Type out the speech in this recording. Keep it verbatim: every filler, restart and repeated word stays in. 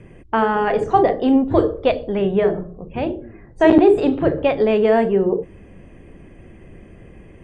uh, it's called the input get layer. Okay, so in this input get layer, you